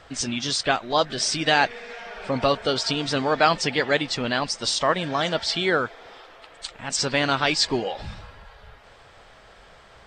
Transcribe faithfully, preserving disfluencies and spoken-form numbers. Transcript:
And you just got love to see that from both those teams. And we're about to get ready to announce the starting lineups here at Savannah High School.